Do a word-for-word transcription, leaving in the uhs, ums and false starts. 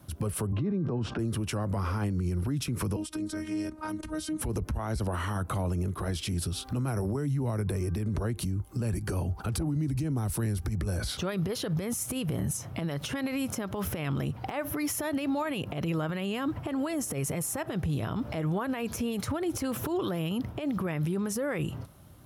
But forgetting those things which are behind me and reaching for those things ahead, I'm pressing for the prize of our higher calling in Christ Jesus. No matter where you are today, it didn't break you. Let it go. Until we meet again, my friends, be blessed. Join Bishop Ben Stevens and the Trinity Temple family every Sunday morning at eleven a.m. and Wednesdays at seven p.m. at one nineteen twenty-two Food Lane in Grandview, Missouri.